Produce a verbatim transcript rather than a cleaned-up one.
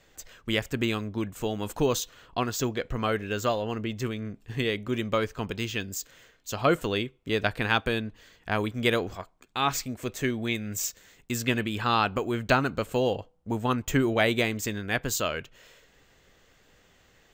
We have to be on good form. Of course, I want to still get promoted as well. I want to be doing yeah good in both competitions. So hopefully, yeah, that can happen. Uh, we can get it. Asking for two wins is going to be hard, but we've done it before. We've won two away games in an episode.